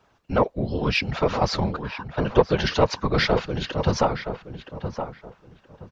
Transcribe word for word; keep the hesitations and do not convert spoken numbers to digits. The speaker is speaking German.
In der uruguayischen Verfassung wird eine doppelte Staatsbürgerschaft nicht untersagt.